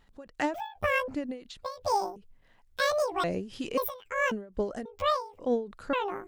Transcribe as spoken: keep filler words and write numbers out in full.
Whatever teenage baby. Anyway, he is an honorable and brave old colonel.